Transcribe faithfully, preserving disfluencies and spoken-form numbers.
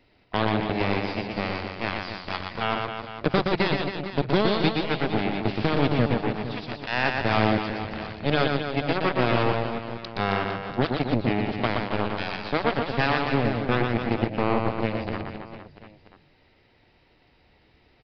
But once again, the goal of each evergreen is to show each evergreen is just add value to it. You know, you never know um, what you can do just by little math. So I want to challenge you and encourage you to do more things.